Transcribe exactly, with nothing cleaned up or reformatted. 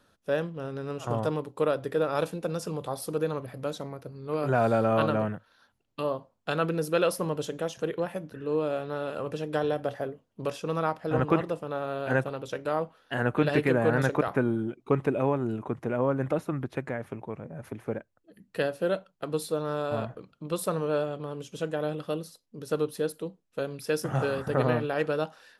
فاهم يعني انا مش اه. مهتم بالكوره قد كده. عارف انت الناس المتعصبه دي انا ما بحبهاش عامه، اللي هو لا لا لا لا انا انا. اه انا بالنسبه لي اصلا ما بشجعش فريق واحد، اللي هو انا بشجع اللعبه الحلوه. برشلونه لعب حلو انا كنت النهارده فانا انا فانا بشجعه. انا اللي كنت هيجيب كده جون يعني. انا كنت هشجعه. ال... كنت الاول كنت الاول انت اصلا بتشجع إيه في الكوره يعني في الفرق؟ كفرق بص انا، اه. بص انا ما ما- مش بشجع الاهلي خالص بسبب سياسته، فاهم؟ سياسه تجميع اللعيبه ده